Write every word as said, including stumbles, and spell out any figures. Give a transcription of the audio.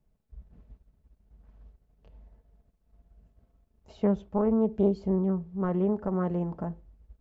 все, спой мне песню малинка малинка.